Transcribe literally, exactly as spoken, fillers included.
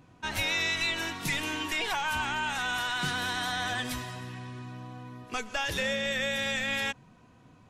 Magdalene